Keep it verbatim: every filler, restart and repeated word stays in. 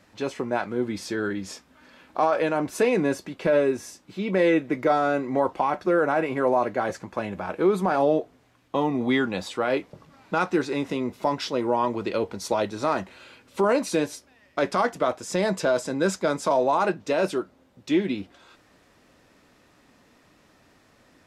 just from that movie series. Uh, and I'm saying this because he made the gun more popular, and I didn't hear a lot of guys complain about it. It was my own, own weirdness, right? Not there's anything functionally wrong with the open slide design. For instance, I talked about the sand test, and this gun saw a lot of desert duty.